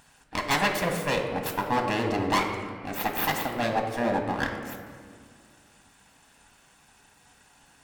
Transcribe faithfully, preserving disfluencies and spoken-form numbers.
It never took fruit once the whole gained in depth and successively withdrew the blocks.